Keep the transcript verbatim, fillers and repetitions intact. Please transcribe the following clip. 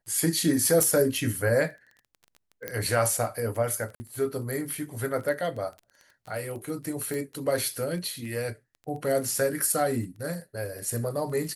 Se, te- se a série tiver é, já sa- é, vários capítulos, eu também fico vendo até acabar. Aí o que eu tenho feito bastante é acompanhar a série que sai, né? É, semanalmente.